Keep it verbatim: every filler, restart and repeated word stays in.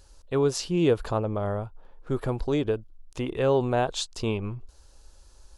It was he of Connemara who completed the ill-matched team.